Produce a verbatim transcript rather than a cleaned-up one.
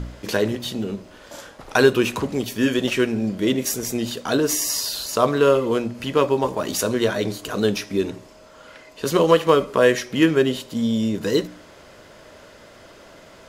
die kleinen Hütchen und alle durchgucken. Ich will, wenn ich schon wenigstens nicht alles sammle und Pipapo mache, weil ich sammle ja eigentlich gerne in Spielen. Ich lasse mir auch manchmal bei Spielen, wenn ich die Welt